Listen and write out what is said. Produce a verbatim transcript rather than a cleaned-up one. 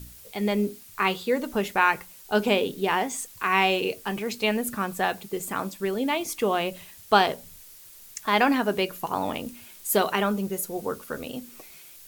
And then I hear the pushback. Okay, yes, I understand this concept. This sounds really nice, Joy, but I don't have a big following, so I don't think this will work for me.